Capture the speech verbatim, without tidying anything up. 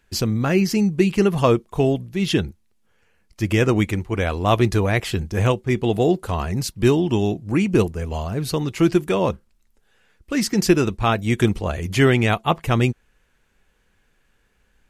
this amazing beacon of hope called Vision. Together we can put our love into action to help people of all kinds build or rebuild their lives on the truth of God. Please consider the part you can play during our upcoming